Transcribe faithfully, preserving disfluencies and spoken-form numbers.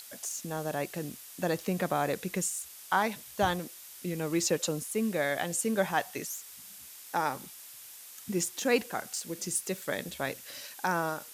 It's now that I can that I think about it, because I've done you know research on Singer, and Singer had this um, these trade cards, which is different, right? Uh,